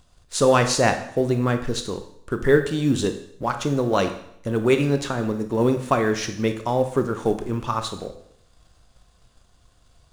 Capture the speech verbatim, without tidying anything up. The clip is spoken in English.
So I sat, holding my pistol, prepared to use it, watching the light, and awaiting the time when the glowing fire should make all further hope impossible.